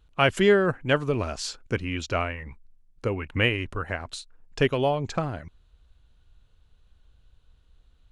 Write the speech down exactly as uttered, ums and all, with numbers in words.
I fear, nevertheless, that he is dying, though it may, perhaps, take a long time.